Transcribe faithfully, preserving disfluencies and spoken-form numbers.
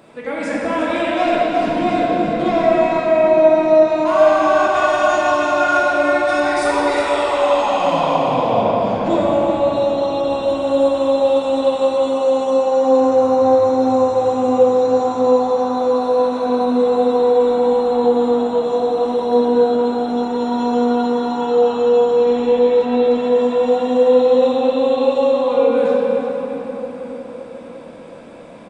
De cabeza está, viene el gol, gol, gol.